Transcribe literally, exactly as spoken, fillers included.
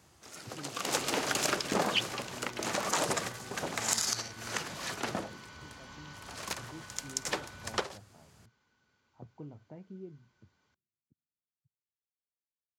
आपको लगता है कि ये